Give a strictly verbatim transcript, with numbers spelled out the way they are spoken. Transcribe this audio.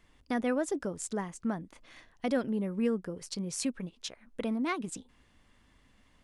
Now there was a ghost last month. I don't mean a real ghost in his supernature, but in a magazine.